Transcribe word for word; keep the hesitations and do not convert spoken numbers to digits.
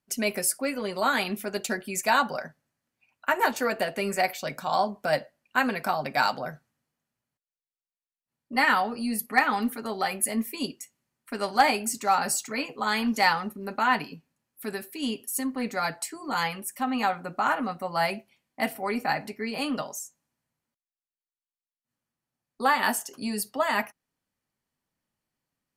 to make a squiggly line for the turkey's gobbler. I'm not sure what that thing's actually called, but I'm going to call it a gobbler. Now use brown for the legs and feet. For the legs, draw a straight line down from the body. For the feet, simply draw two lines coming out of the bottom of the leg at forty-five degree angles. Last, use black